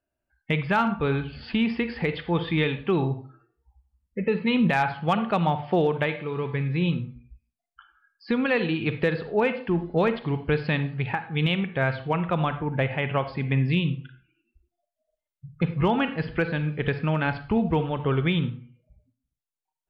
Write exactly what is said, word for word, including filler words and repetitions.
Example C six H four C l two. It is named as one comma four dichlorobenzene. Similarly, if there is O H two O H group present, we, we name it as one comma two dihydroxybenzene. If bromine is present, it is known as two bromotoluene.